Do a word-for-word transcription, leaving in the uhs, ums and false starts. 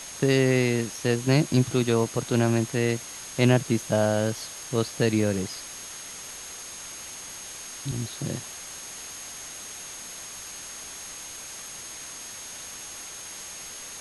Este Cesne influyó oportunamente en artistas posteriores. No sé.